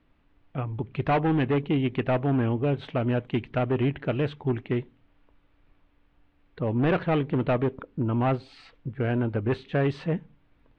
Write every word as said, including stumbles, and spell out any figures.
अब किताबों में देखिए, ये किताबों में होगा, इस्लामियात की किताबें रीड कर ले स्कूल के, तो मेरे ख्याल के मुताबिक नमाज जो है ना द बेस्ट चॉइस है।